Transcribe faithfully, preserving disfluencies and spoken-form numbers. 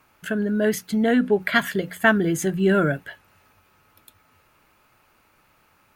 From the most noble Catholic families of Europe.